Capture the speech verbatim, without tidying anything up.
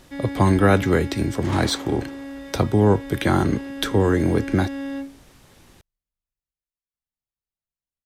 Upon graduating from high school, Tabor began touring with metal.